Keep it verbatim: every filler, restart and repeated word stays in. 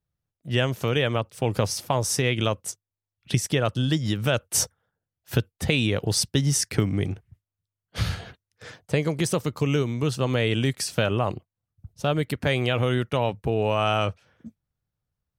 jämför det med att folk har fan seglat, riskerat livet för te och spiskummin. Tänk om Christopher Columbus var med i Lyxfällan. Så här mycket pengar har du gjort av på uh,